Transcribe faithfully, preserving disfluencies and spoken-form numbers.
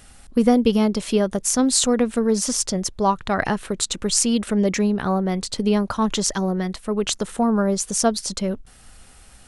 We then began to feel that some sort of a resistance blocked our efforts to proceed from the dream element to the unconscious element for which the former is the substitute.